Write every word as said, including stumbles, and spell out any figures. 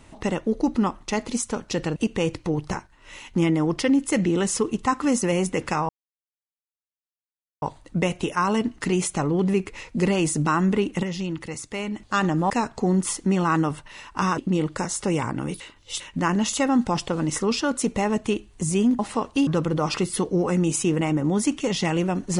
opere ukupno četiristo četrdeset pet puta. Njene učenice bile su i takve zvezde kao Betty Allen, Krista Ludwig, Grace Bambri, Regine Crespen, Ana Moka, Kunc Milanov, a Milka Stojanović. Danas će vam, poštovani slušalci, pevati Zing Ofo i dobrodošlicu u emisiji Vreme muzike. Želim vam